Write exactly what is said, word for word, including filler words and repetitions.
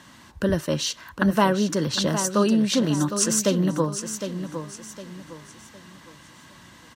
Fish and very delicious, though usually not sustainable.